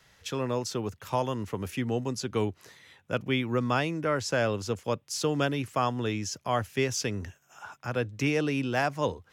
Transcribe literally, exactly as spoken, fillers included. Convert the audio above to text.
And also with Colin from a few moments ago, that we remind ourselves of what so many families are facing at a daily level.